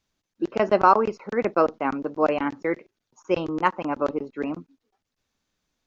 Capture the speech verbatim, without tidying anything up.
Because I've always heard about them, the boy answered, saying nothing about his dream.